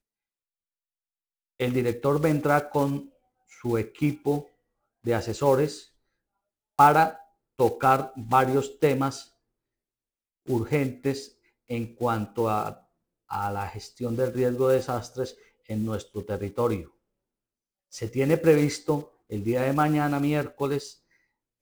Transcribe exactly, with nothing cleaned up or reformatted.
El director vendrá con su equipo de asesores para tocar varios temas urgentes en cuanto a, a la gestión del riesgo de desastres en nuestro territorio. Se tiene previsto el día de mañana, miércoles,